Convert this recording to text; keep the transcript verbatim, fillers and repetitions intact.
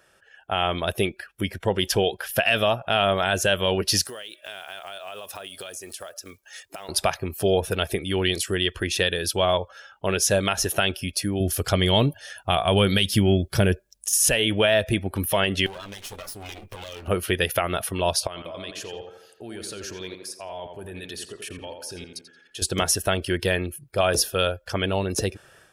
Um, I think we could probably talk forever, um, as ever, which is great. Uh, I, I love how you guys interact and bounce back and forth, and I think the audience really appreciate it as well. I want to say a massive thank you to you all for coming on. Uh, I won't make you all kind of say where people can find you. I'll make sure that's all linked below. Hopefully they found that from last time, but I'll make sure all your social links are within the description box. And just a massive thank you again, guys, for coming on and taking